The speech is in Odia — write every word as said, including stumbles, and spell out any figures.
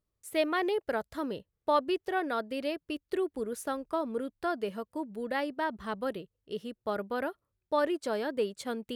ସେମାନେ ପ୍ରଥମେ ପବିତ୍ର ନଦୀରେ ପିତୃପୁରୁଷଙ୍କ ମୃତଦେହକୁ ବୁଡ଼ାଇବା ଭାବରେ ଏହି ପର୍ବର ପରିଚୟ ଦେଇଛନ୍ତି ।